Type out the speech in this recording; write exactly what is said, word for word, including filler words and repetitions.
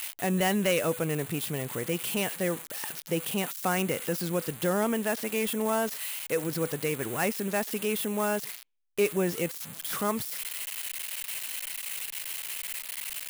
and then they open an impeachment inquiry. They can't, they they can't find it. This is what the Durham investigation was. It was what the David Weiss investigation was. It was, it's Trump's